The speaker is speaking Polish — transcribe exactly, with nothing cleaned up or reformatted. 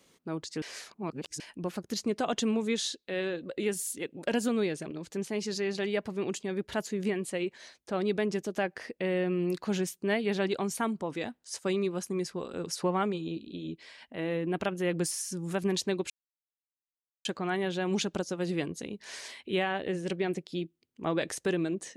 nauczyciel, bo faktycznie to, o czym mówisz, jest, rezonuje ze mną, w tym sensie, że jeżeli ja powiem uczniowi pracuj więcej, to nie będzie to tak um, korzystne, jeżeli on sam powie swoimi własnymi słowami i, i naprawdę jakby z wewnętrznego przekonania, że muszę pracować więcej. Ja zrobiłam taki mały eksperyment